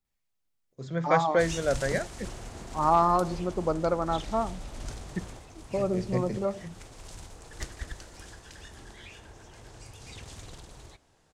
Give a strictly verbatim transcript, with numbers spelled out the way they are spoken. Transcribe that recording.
उसमें फर्स्ट हाँ प्राइज मिला था यार। हाँ हाँ, जिसमें तो बंदर बना था। और उसमें मतलब